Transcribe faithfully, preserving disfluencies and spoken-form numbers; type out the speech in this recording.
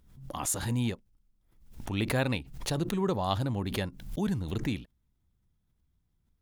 അസഹനീയം. പുള്ളിക്കാരനെ ചതുപ്പിലൂടെ വാഹനമോടിക്കാൻ ഒരു നിവൃത്തിയില്ല.